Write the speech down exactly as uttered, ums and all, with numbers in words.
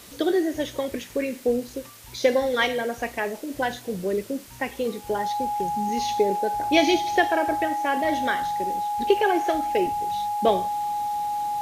Todas essas compras por impulso que chegam online na nossa casa com plástico bolha, com saquinho de plástico, enfim, desespero total. E a gente precisa parar para pensar das máscaras. Do que, que elas são feitas? Bom,